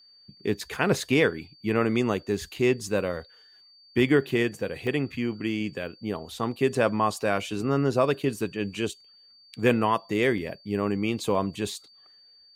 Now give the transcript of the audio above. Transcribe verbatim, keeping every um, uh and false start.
it's kind of scary. You know what I mean? Like there's kids that are bigger kids that are hitting puberty, that, you know, some kids have mustaches, and then there's other kids that are just, they're not there yet. You know what I mean? So I'm just,